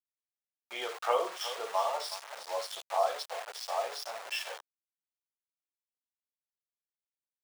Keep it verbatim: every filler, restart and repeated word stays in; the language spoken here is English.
He approached the mast and was surprised by the size and the shape.